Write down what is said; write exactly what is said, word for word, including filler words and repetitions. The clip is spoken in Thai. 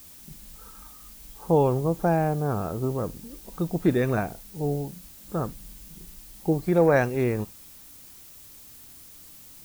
โหมันก็แฟนอ่ะคือแบบคือกูผิดเองแหละกูแบบกูขี้ระแวงเอง